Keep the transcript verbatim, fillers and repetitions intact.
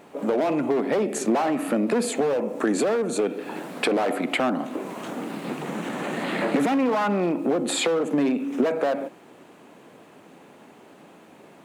The one who hates life in this world preserves it to life eternal. If anyone would serve me, let that